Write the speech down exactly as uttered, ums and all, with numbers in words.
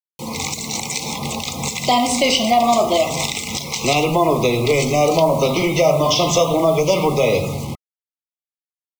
Dəniz Station, Nərimanovdayım. Nərimanovdayım, Nərimanovda. Dün gəldim, axşam saat ona qədər buradayım.